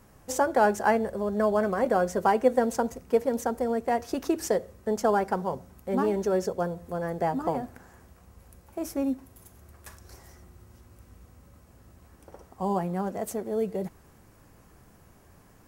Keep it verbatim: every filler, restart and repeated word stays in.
Some dogs, I know one of my dogs, if I give them something, give him something like that, he keeps it until I come home, and Maya. He enjoys it when, when I'm back Maya. home. Hey, sweetie. Oh, I know, that's a really good